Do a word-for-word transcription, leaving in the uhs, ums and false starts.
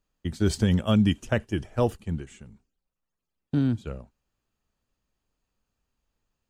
existing undetected health condition. Mm. So,